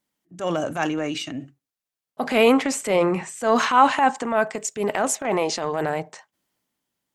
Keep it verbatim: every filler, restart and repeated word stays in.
dollar valuation. Okay, interesting. So how have the markets been elsewhere in Asia overnight?